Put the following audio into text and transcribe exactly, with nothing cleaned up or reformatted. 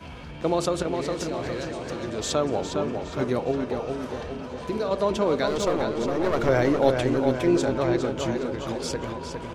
咁我手上我手上就叫做雙簧管，佢叫 O 嘅 O 嘅。點解我當初會揀咗雙簧管咧？因為佢喺樂團裏面經常都係一個主角嘅角色。